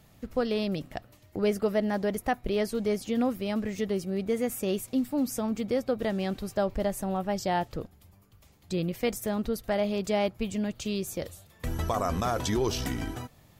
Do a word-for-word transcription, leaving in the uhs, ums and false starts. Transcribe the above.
Polêmica. O ex-governador está preso desde novembro de dois mil e dezesseis em função de desdobramentos da Operação Lava Jato. Jennifer Santos para a Rede A E R P de Notícias. Paraná de hoje.